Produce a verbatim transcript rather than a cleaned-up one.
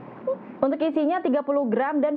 Untuk isinya tiga puluh gram dan